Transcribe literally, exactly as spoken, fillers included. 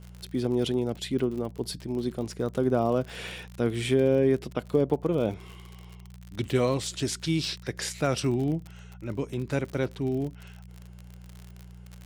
spíš zaměření na přírodu, na pocity muzikantské a tak dále. Takže je to takové poprvé. Kdo z českých textařů nebo interpretů